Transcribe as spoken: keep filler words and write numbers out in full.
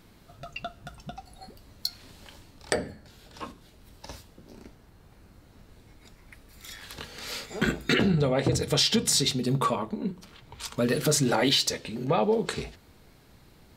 Da war ich jetzt etwas stützig mit dem Korken, weil der etwas leichter ging, war aber okay.